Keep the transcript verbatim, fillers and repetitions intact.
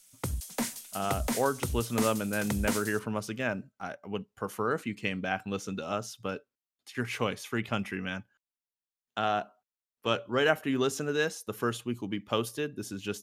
Uh, or just listen to them and then never hear from us again. I would prefer if you came back and listened to us, but it's your choice. Free country, man. Uh, but right after you listen to this, the first week will be posted. This is just